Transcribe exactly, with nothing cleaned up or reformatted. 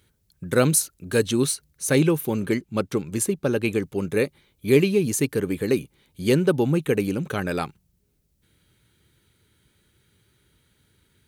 Drums, kazoos, சைலோஃபோன்கள் மற்றும் விசைப்பலகைகள் போன்ற எளிய இசைக்கருவிகளை எந்த பொம்மைக் கடையிலும் காணலாம்.